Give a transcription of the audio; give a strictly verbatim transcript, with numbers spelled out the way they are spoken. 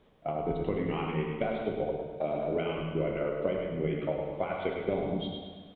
uh, that's putting on a festival uh, around what are frighteningly called classic films.